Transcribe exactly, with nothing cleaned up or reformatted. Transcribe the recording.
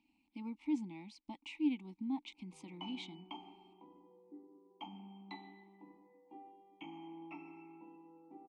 They were prisoners, but treated with much consideration.